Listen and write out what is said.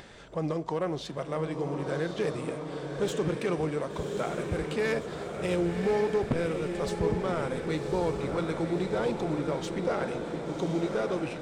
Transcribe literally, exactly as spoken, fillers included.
quando ancora non si parlava di comunità energetica. Questo perché lo voglio raccontare? Perché è un modo per trasformare quei borghi, quelle comunità in comunità ospitali, in comunità dove ci